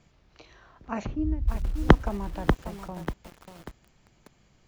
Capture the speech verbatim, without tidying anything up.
афина писька мотоцикл